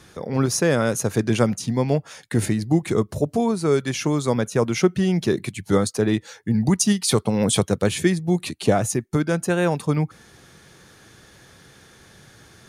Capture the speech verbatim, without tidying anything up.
On le sait, hein, ça fait déjà un petit moment que Facebook euh, propose euh, des choses en matière de shopping, que, que tu peux installer une boutique sur, ton, sur ta page Facebook, qui a assez peu d'intérêt entre nous.